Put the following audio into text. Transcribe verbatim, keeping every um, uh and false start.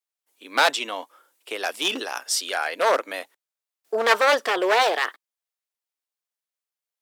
Immagino che la villa sia enorme. Una volta lo era.